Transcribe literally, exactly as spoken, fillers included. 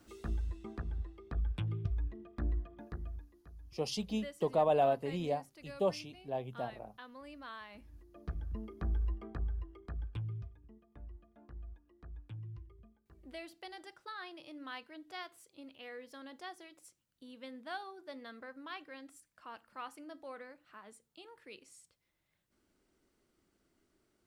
Yoshiki tocaba la batería y Toshi la guitarra. There's been a decline in migrant deaths in Arizona deserts, even though the number of migrants caught crossing the border has increased.